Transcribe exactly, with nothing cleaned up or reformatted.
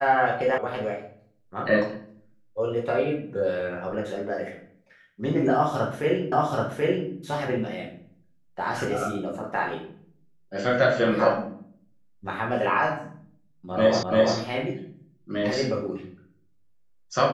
كده واحد واحد. تمام. آه. قول لي طيب، آه، هقول لك سؤال بقى رخم. مين اللي اخرج فيلم اخرج فيلم صاحب المقام بتاع آسر ياسين لو اتفرجت عليه؟ اتفرجت على الفيلم طبعا. محمد محمد العدل، مروان ماشي مروان ماشي حامد، هاني ماشي. الباجوري. صح.